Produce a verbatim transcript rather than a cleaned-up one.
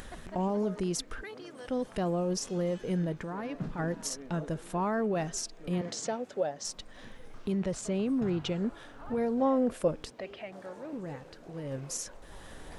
All of these pretty little fellows live in the dry parts of the far west and southwest, in the same region where Longfoot, the kangaroo rat, lives.